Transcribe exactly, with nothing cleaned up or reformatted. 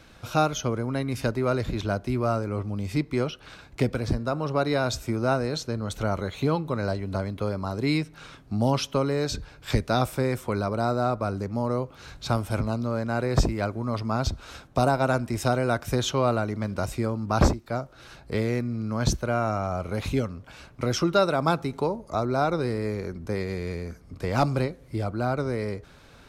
sobre una iniciativa legislativa de los municipios que presentamos varias ciudades de nuestra región con el Ayuntamiento de Madrid, Móstoles, Getafe, Fuenlabrada, Valdemoro, San Fernando de Henares y algunos más para garantizar el acceso a la alimentación básica en nuestra región. Resulta dramático hablar de, de, de hambre y hablar de